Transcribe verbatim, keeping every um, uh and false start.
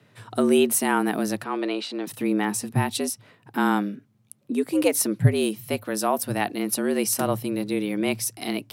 a lead sound that was a combination of three massive patches, um, you can get some pretty thick results with that, and it's a really subtle thing to do to your mix, and it